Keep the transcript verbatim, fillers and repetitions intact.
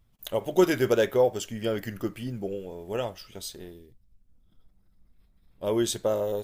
Alors pourquoi t'étais pas d'accord? Parce qu'il vient avec une copine, bon, euh, voilà, je veux dire, c'est. Ah oui, c'est pas,